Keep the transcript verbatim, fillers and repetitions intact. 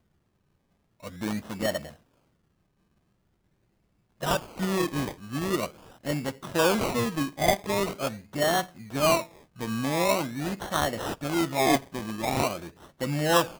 of being together. That fear is real, and the closer the echoes of death get, the more we try to stave off the reality, the more